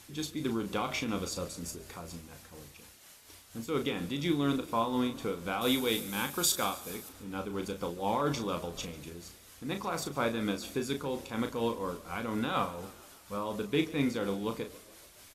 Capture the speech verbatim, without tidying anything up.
would just be the reduction of a substance that's causing that color change. And so again, did you learn the following to evaluate macroscopic, in other words, at the large level changes, and then classify them as physical, chemical, or I don't know? Well, the big things are to look at